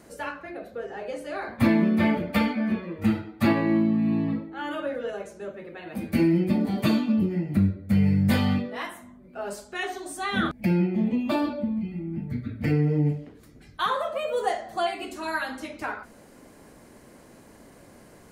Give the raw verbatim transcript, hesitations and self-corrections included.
stock pickups, but I guess they are. Uh, nobody really likes the middle pickup anyway. That's a special sound. All the people that play guitar on TikTok